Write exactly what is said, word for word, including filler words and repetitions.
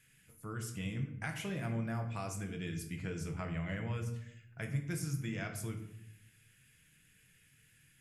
first game. Actually, I'm now positive it is because of how young I was. I think this is the absolute